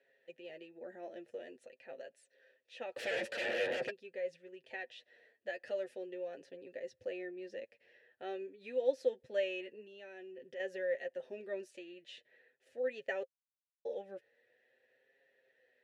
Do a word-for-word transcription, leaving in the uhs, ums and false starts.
like the Andy Warhol influence, like how that's chock full of color. I think you guys really catch that colorful nuance when you guys play your music. Um, you also played Neon Desert at the Homegrown stage, forty thousand over.